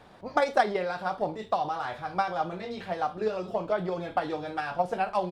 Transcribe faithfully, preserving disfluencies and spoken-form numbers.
ไม่ใจเย็นแล้วครับผมติดต่อมาหลายครั้งมากแล้วมันไม่มีใครรับเรื่องแล้วทุกคนก็โยนกันไปโยนกันมาเพราะฉะนั้นเอา